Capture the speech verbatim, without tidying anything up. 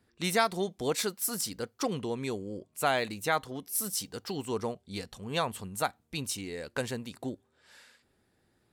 李嘉图驳斥自己的众多谬误，在李嘉图自己的著作中也同样存在，并且根深蒂固。